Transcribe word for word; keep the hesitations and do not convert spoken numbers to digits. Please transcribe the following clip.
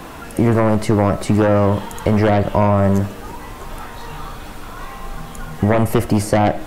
you're going to want to go and drag on one fifty sat